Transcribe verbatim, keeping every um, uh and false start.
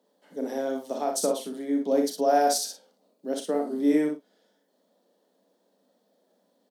We're going to have the hot sauce review, Blake's Blast, restaurant review.